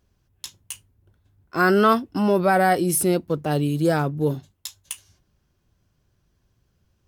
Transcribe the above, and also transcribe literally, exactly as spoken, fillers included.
Anọ mụbara ise pụtara iri abụọ.